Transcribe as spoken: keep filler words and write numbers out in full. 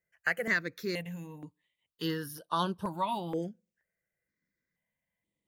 I can have a kid who is on parole